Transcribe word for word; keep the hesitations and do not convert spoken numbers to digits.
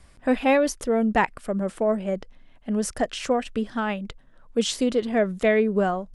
Her hair was thrown back from her forehead and was cut short behind, which suited her very well.